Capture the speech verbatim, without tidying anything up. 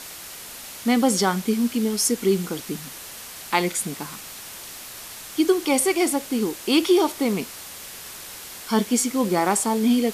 मैं बस जानती हूँ कि मैं उससे प्रेम करती हूँ, एलेक्स ने कहा। कि तुम कैसे कह सकती हो एक ही हफ्ते में? हर किसी को ग्यारह साल नहीं लगते।